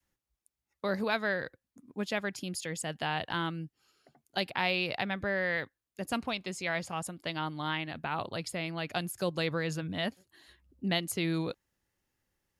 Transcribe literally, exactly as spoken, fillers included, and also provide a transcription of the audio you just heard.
or whoever, whichever Teamster said that. Um, like I, I remember at some point this year, I saw something online about like saying like unskilled labor is a myth meant to